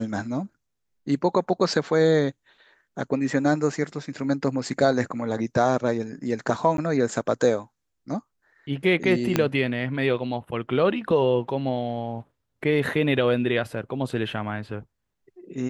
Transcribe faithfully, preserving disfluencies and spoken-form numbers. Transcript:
almas, ¿no? Y poco a poco se fue acondicionando ciertos instrumentos musicales como la guitarra y el, y el cajón, ¿no? Y el zapateo, ¿no? ¿Y qué, qué estilo Y tiene? ¿Es medio como folclórico o como qué género vendría a ser? ¿Cómo se le llama eso?